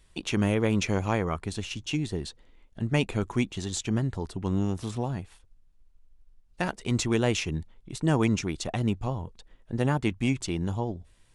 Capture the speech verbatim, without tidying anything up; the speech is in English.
Nature may arrange her hierarchies as she chooses, and make her creatures instrumental to one another's life. That interrelation is no injury to any part, and an added beauty in the whole.